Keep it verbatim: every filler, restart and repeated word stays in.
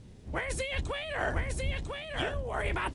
Where's the equator? Where's the equator? You worry about